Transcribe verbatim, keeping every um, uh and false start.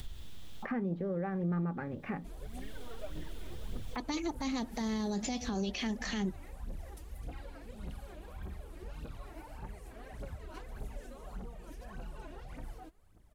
看你就让你妈妈帮你看。好吧，好吧，好吧，我再考虑看看。